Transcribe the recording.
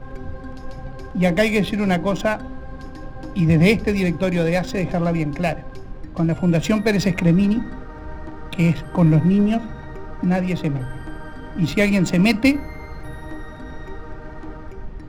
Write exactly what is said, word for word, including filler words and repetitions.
Y acá hay que decir una cosa, y desde este directorio de A C E dejarla bien clara. Con la Fundación Pérez Escremini, que es con los niños, nadie se mete. Y si alguien se mete,